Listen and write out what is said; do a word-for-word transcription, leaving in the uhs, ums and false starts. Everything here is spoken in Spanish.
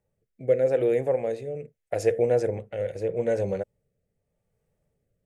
Buena salud de información. Hace una, serma- hace una semana